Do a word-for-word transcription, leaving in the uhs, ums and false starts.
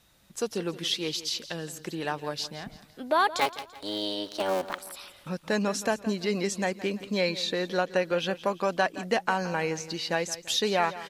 Co ty lubisz jeść z grilla właśnie? Boczek i kiełbasę. O, ten ostatni dzień jest najpiękniejszy, dlatego że pogoda idealna jest dzisiaj, sprzyja